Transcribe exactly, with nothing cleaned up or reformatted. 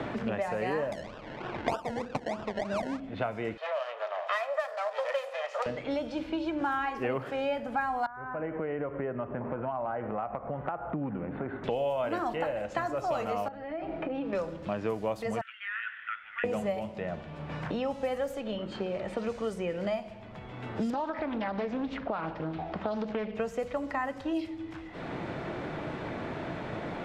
de B H. Já veio aqui? Ainda não. Ainda não, Pedro. Ele é difícil demais, eu, Pedro, vai lá. Eu falei com ele, ó, Pedro, nós temos que fazer uma live lá pra contar tudo, a sua história, não, que tá, é tá sensacional. Doido, a história dele é incrível. Mas eu gosto Apesar... muito de dar um é. bom tempo. E o Pedro é o seguinte, sobre o Cruzeiro, né? Nova caminhada, dois mil e vinte e quatro. Tô falando do Pedro pra você, porque é um cara que...